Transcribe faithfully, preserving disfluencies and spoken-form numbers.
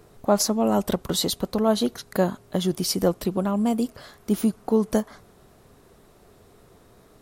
qualsevol altre procés patològic que, a judici del tribunal mèdic, dificulte